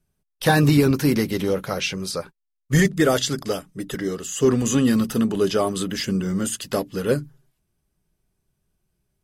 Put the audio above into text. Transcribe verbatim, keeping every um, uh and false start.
Kendi yanıtı ile geliyor karşımıza. Büyük bir açlıkla bitiriyoruz sorumuzun yanıtını bulacağımızı düşündüğümüz kitapları.